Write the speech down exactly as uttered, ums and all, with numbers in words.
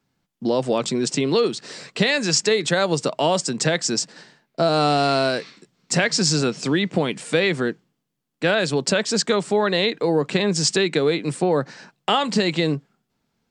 love watching this team lose. Kansas State travels to Austin, Texas. Uh, Texas is a three point favorite. Guys, will Texas go four and eight, or will Kansas State go eight and four? I'm taking